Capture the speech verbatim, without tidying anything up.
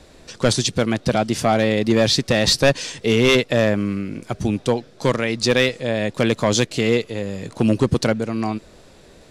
Questo ci permetterà di fare diversi test e ehm, appunto correggere eh, quelle cose che eh, comunque potrebbero non